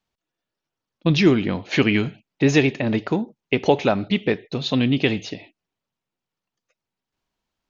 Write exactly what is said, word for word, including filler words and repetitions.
Don Giulio, furieux, déshérite Enrico et proclame Pipetto son unique héritier.